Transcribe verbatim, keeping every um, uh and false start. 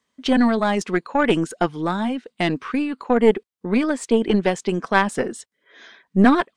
generalized recordings of live and pre-recorded real estate investing classes, not